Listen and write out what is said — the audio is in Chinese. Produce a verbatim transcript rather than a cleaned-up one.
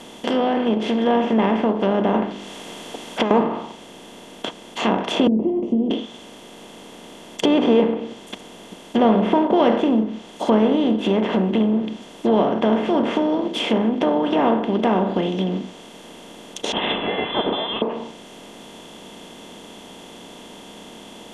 说你知不知道是哪首歌的？好，好，请听题。第一题，冷风过境，回忆结成冰，我的付出全都要不到回应。